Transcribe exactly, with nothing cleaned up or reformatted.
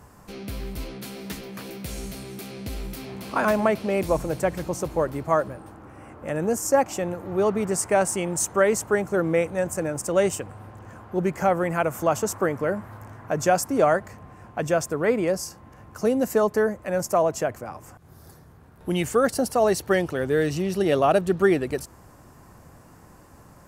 Hi, I'm Mike Madewell from the Technical Support Department. And in this section, we'll be discussing spray sprinkler maintenance and installation. We'll be covering how to flush a sprinkler, adjust the arc, adjust the radius, clean the filter, and install a check valve. When you first install a sprinkler, there is usually a lot of debris that gets